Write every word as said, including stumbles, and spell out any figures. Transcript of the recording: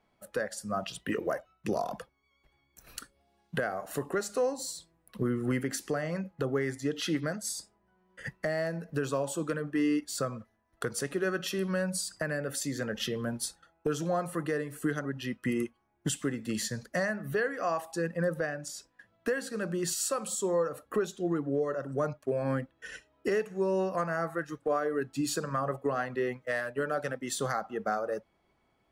text and not just be a white blob. Now, for crystals, we, we've explained the ways, the achievements, and there's also going to be some consecutive achievements and end of season achievements. There's one for getting three hundred G P, who's pretty decent, and very often in events, there's going to be some sort of crystal reward at one point. It will, on average, require a decent amount of grinding, and you're not going to be so happy about it.